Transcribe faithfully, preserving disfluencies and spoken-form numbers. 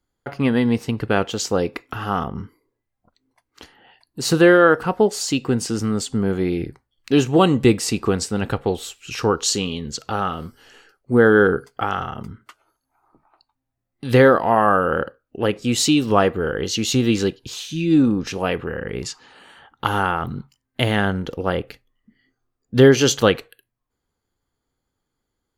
talking, it made me think about just like, um, so there are a couple sequences in this movie. There's one big sequence, then a couple short scenes, um, where, um, there are, like, you see libraries, you see these, like, huge libraries, um, and, like, there's just, like,